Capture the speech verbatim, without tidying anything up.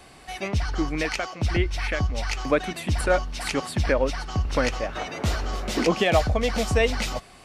font que vous n'êtes pas complet chaque mois. On voit tout de suite ça sur superhot point F R. Ok, alors premier conseil,